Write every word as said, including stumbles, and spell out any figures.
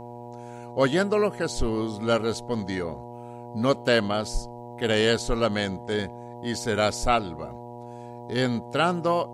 Oyéndolo Jesús le respondió: No temas, cree solamente y serás salva. Entrando